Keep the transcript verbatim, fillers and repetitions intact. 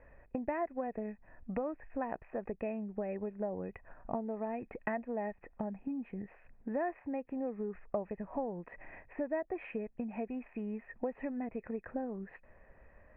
In bad weather both flaps of the gangway were lowered, on the right and left, on hinges, thus making a roof over the hold, so that the ship in heavy seas was hermetically closed.